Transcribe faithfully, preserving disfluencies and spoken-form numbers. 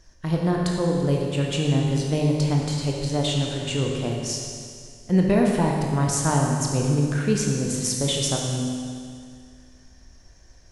I had not told Lady Georgina of his vain attempt to take possession of her jewel case, and the bare fact of my silence made him increasingly suspicious of me.